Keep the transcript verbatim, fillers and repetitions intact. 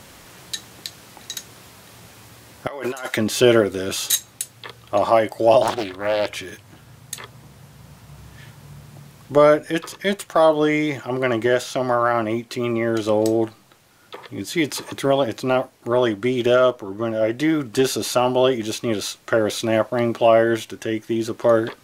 I would not consider this a high quality ratchet. But it's it's probably, I'm gonna guess, somewhere around eighteen years old. You can see it's it's really it's not really beat up. Or when I do disassemble it, you just need a pair of snap ring pliers to take these apart.